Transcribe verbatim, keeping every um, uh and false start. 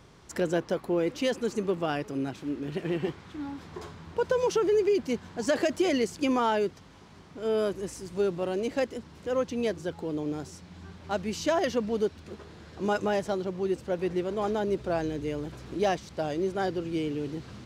Сказать такое, честность не бывает в нашем мире. Почему? Потому что, вы видите, захотели, снимают э, с выбора. Не хот... Короче, нет закона у нас. Обещаю, что будут, Майя Саныч будет справедливо, но она неправильно делает. Я считаю, не знаю другие люди.